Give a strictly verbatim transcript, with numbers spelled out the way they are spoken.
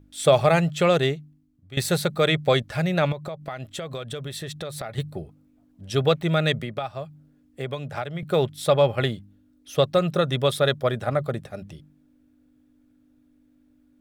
ସହରାଞ୍ଚଳରେ, ବିଶେଷକରି ପୈଥାନୀ ନାମକ ପାଞ୍ଚ ଗଜବିଶିଷ୍ଟ ଶାଢ଼ୀକୁ ଯୁବତୀମାନେ ବିବାହ ଏବଂ ଧାର୍ମିକ ଉତ୍ସବ ଭଳି ସ୍ୱତନ୍ତ୍ର ଦିବସରେ ପରିଧାନ କରିଥାନ୍ତି ।